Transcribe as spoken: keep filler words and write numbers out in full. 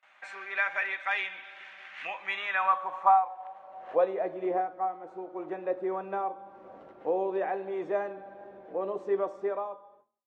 إلى فريقين مؤمنين وكفار، ولأجلها قام سوق الجنة والنار، ووضع الميزان ونصب الصراط.